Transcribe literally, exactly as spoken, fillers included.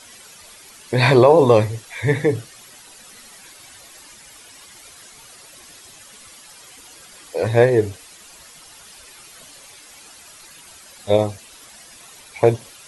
لا والله. هايل. اه. حلو.